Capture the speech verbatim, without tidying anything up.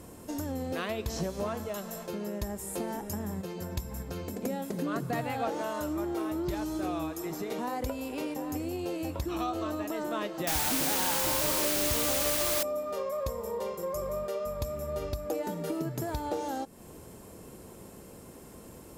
Naik semuanya. Perasaan yang mantannya kon kon manjat toh di sini. Hari ini ku oh mantannya manjat. Yang ku tahu